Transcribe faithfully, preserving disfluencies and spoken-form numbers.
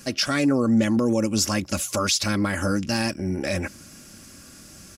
like trying to remember what it was like the first time I heard that and, and